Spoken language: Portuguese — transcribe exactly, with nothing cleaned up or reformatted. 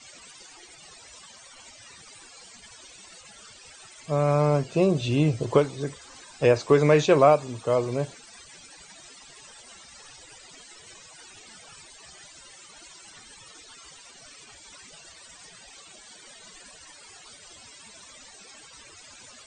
Ah, entendi. O co- É as coisas mais geladas, no caso, né?